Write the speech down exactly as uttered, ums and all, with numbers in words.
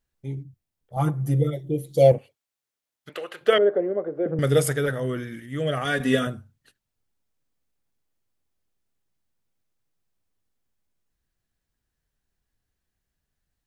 إمم. تعدّي بقى تفطر. أنت كنت بتعمل إيه؟ كان يومك إزاي في المدرسة كده أو اليوم العادي يعني؟